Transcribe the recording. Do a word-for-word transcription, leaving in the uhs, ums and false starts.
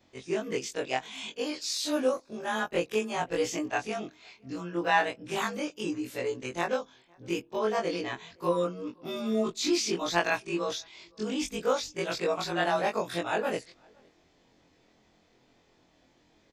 de historia es solo una pequeña presentación de un lugar grande y diferente. Te hablo de Pola de Lena, con muchísimos atractivos turísticos de los que vamos a hablar ahora con Gemma Álvarez.